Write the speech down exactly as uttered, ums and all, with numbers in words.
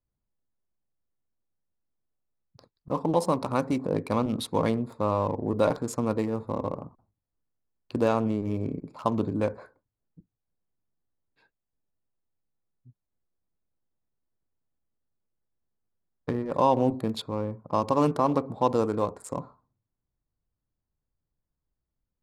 لا خلصنا امتحاناتي كمان أسبوعين ف... وده آخر سنة ليا ف كده يعني. الحمد لله. إيه، اه ممكن شوية. أعتقد أنت عندك محاضرة دلوقتي صح؟